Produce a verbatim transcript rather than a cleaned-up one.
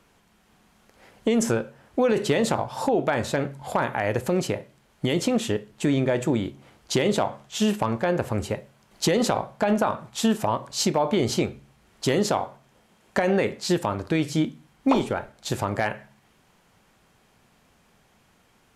因此，为了减少后半生患癌的风险，年轻时就应该注意减少脂肪肝的风险，减少肝脏脂肪细胞变性，减少肝内脂肪的堆积，逆转脂肪肝。